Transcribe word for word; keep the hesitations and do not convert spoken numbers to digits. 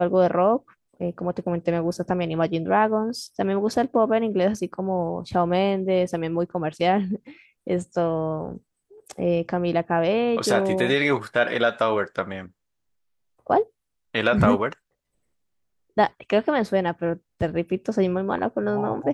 algo de rock. Eh, como te comenté, me gusta también Imagine Dragons. También me gusta el pop en inglés, así como Shawn Mendes, también muy comercial. Esto, eh, Camila O sea, a ti te Cabello. tiene que gustar Ella Tower también. ¿Cuál? Ella Tower. Da- creo que me suena, pero te repito, soy muy mala con los nombres.